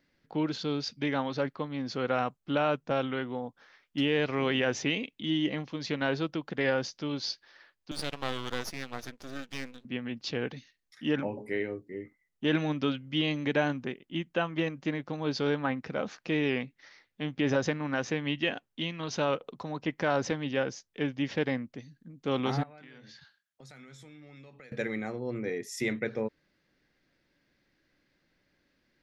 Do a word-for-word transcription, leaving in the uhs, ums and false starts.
cursos, digamos, al comienzo era plata, luego hierro y así, y en función a eso tú creas tus, tus armaduras y demás, entonces bien, bien, bien chévere. Y el, Ok, ok. y el mundo es bien grande y también tiene como eso de Minecraft que empiezas en una semilla y no sabe, como que cada semilla es, es diferente en todos los Ah, vale. sentidos. O sea, no es un mundo predeterminado donde siempre todo...